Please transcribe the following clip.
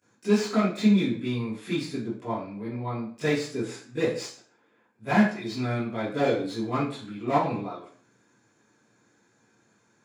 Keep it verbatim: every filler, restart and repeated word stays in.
discontinue being feasted upon when one tasteth best. That is known by those who want to be long loved.